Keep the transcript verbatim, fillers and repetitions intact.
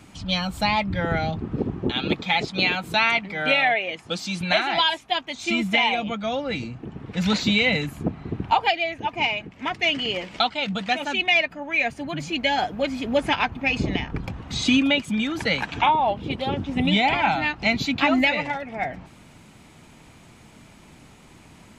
Catch me outside, girl. I'm gonna catch me outside, girl. Darius. But she's not. There's a lot of stuff that you she's say. She's Danielle Bregoli. Is what she is. Okay, there's okay. My thing is. Okay, but that's. So a, she made a career. So what does she do? What is she, what's her occupation now? She makes music. Oh, she does. She's a music yeah, artist now. And she kills I've never it. heard of her.